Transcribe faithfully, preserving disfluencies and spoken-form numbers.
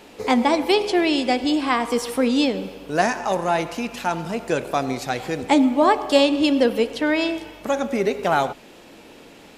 And that victory that he has is for you. และอะไรที่ทำให้เกิดความมีชัยขึ้น And what gained him the victory? พระคัมภีร์ได้กล่าว